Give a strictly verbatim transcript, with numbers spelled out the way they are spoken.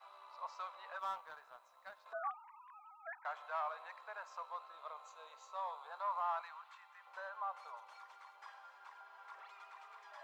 z osobní evangelizace. Každá, každá, ale některé soboty v roce jsou věnovány určitým tématům.